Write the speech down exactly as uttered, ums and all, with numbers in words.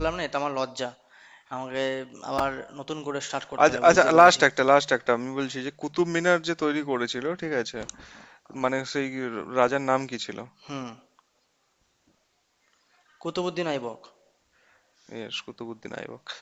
বললাম না, এটা আমার লজ্জা, আমাকে আবার নতুন করে স্টার্ট করতে আচ্ছা হবে আচ্ছা বুঝতে লাস্ট পেরেছি। একটা লাস্ট একটা আমি বলছি যে কুতুব মিনার যে তৈরি করেছিল, ঠিক আছে, মানে সেই রাজার নাম কি ছিল? হুম। কুতুবুদ্দিন আইবক। ইয়েস, কুতুবুদ্দিন আইবক।